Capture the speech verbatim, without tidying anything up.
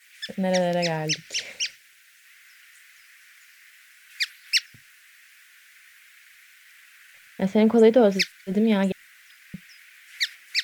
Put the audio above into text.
Nerelere geldik? Ya senin kolayı da özledim ya.